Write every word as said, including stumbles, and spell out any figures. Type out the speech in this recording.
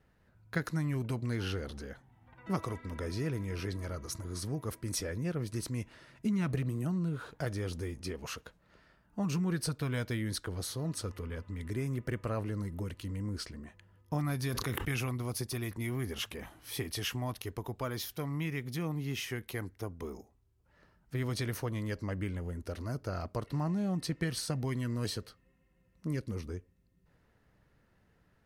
как на неудобной жерди. Вокруг много зелени, жизнерадостных звуков, пенсионеров с детьми и необремененных одеждой девушек. Он жмурится то ли от июньского солнца, то ли от мигрени, приправленной горькими мыслями. Он одет как пижон двадцатилетней выдержки. Все эти шмотки покупались в том мире, где он еще кем-то был. В его телефоне нет мобильного интернета, а портмоне он теперь с собой не носит. Нет нужды.